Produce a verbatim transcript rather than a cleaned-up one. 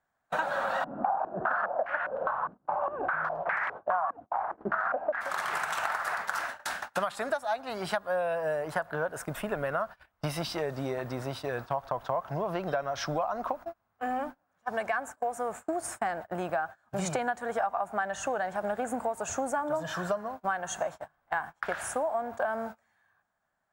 Sag mal, stimmt das eigentlich? Ich habe äh, ich hab gehört, es gibt viele Männer, die sich, äh, die, die sich äh, Talk, Talk, Talk nur wegen deiner Schuhe angucken. Mhm. Ich habe eine ganz große Fußfanliga. Und die stehen natürlich auch auf meine Schuhe. Denn ich habe eine riesengroße Schuhsammlung. Das ist eine Schuhsammlung? Meine Schwäche. Ja, ich gebe es zu. Und ähm,